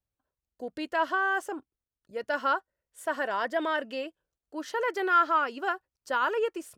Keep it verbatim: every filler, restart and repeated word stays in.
कुपितः आसं यतः सः राजमार्गे कुशलजनाः इव चालयति स्म।